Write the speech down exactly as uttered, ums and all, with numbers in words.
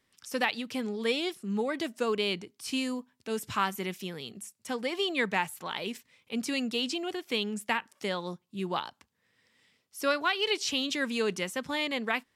so that you can live more devoted to those positive feelings, to living your best life, and to engaging with the things that fill you up. So I want you to change your view of discipline and recognize